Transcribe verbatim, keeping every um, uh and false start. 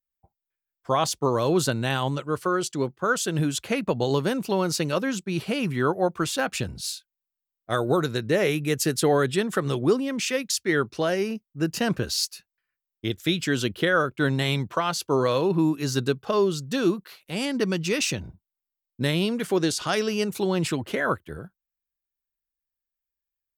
Prospero is a noun that refers to a person who's capable of influencing others' behavior or perceptions. Our word of the day gets its origin from the William Shakespeare play, The Tempest. It features a character named Prospero who is a deposed duke and a magician. Named for this highly influential character,